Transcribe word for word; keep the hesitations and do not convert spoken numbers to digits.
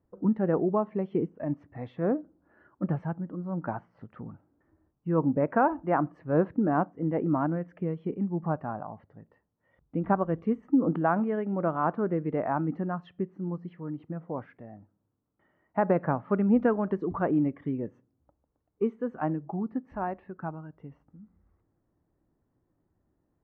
Unter der Oberfläche ist ein Special und das hat mit unserem Gast zu tun. Jürgen Becker, der am zwölften März in der Immanuelskirche in Wuppertal auftritt. Den Kabarettisten und langjährigen Moderator der W D R-Mitternachtsspitzen muss ich wohl nicht mehr vorstellen. Herr Becker, vor dem Hintergrund des Ukraine-Krieges, ist es eine gute Zeit für Kabarettisten?